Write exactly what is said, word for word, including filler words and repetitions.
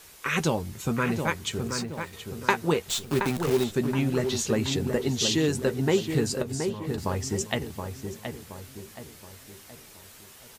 add-on for manufacturers, at which we've been calling for new legislation that ensures that makers of smart devices